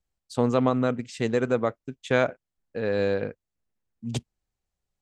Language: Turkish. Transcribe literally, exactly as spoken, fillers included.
Son zamanlardaki şeylere de baktıkça e,